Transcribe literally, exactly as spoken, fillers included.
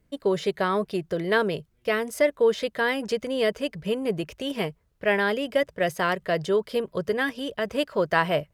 कोशिकाओं की तुलना में कैंसर कोशिकाएं जितनी अधिक भिन्न दिखती हैं, प्रणालीगत प्रसार का जोखिम उतना ही अधिक होता है।